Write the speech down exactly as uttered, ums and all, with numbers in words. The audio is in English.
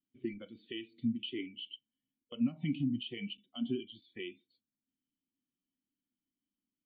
everything that is faced can be changed, but nothing can be changed until it is faced.